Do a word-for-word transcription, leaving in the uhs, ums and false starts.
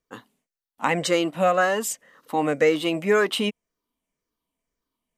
I'm Jane Perlez, former Beijing bureau chief.